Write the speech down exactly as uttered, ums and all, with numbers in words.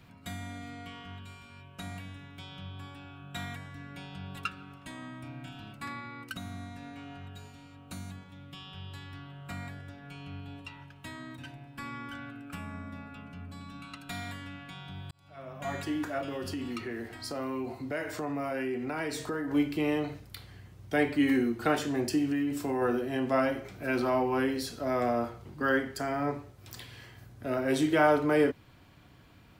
R T Outdoor T V here. So back from a nice, great weekend. Thank you, Countryman T V, for the invite. As always, uh, great time. Uh, as you guys may have